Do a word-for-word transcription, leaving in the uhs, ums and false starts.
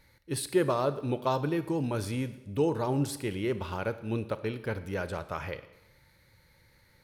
اس کے بعد مقابلے کو مزید دو راؤنڈز کے لیے بھارت منتقل کر دیا جاتا ہے۔